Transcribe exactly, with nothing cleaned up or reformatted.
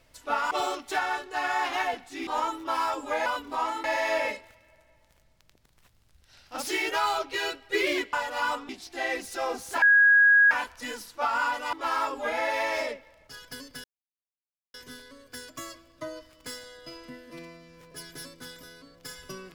Spiral turn the heads on my way, on my way. I've seen all good people and I'm each day so satisfied on my way.